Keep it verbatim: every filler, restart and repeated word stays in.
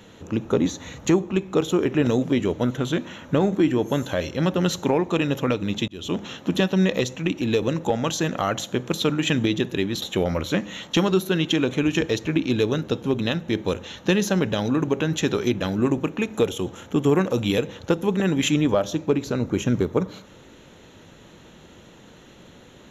Click કરીશ। જેવું click કરશો એટલે નવું પેજ ઓપન થશે। નવું પેજ ઓપન થાય એમાં તમે સ્ક્રોલ કરીને થોડાક નીચે જશો તો ત્યાં તમને S T D eleven commerce and arts paper solution બે હજાર ત્રેવીસ જોવા મળશે, જેમાં દોસ્તો નીચે લખેલું છે એસ ટી ડી ઇલેવન તત્વજ્ઞાન પેપર। તેની સામે ડાઉનલોડ બટન છે, તો એ ડાઉનલોડ ઉપર ક્લિક કરશો તો ધોરણ અગિયાર તત્વજ્ઞાન વિષયની વાર્ષિક પરીક્ષાનું ક્વેશ્ચન પેપર